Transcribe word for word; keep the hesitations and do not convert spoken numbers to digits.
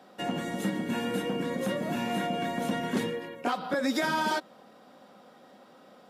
Τα παιδιά